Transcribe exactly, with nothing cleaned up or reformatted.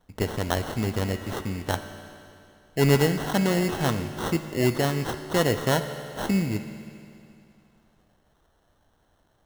주께서 말씀을 전해주십니다. 오늘은 사무엘상 십오 장 십 절에서 십육